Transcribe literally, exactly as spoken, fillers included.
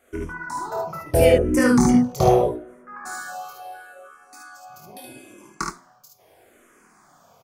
Tiptoe.